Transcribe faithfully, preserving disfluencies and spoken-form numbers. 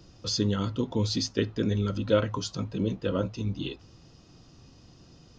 Assegnato consistette nel navigare costantemente avanti e indietro.